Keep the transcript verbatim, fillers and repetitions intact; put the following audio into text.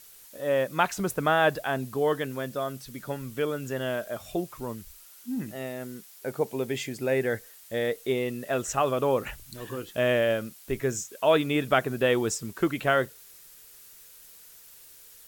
uh, Maximus the Mad and Gorgon went on to become villains in a, a Hulk run. Hmm. Um, a couple of issues later uh, in El Salvador. No good. Um, because all you needed back in the day was some kooky character.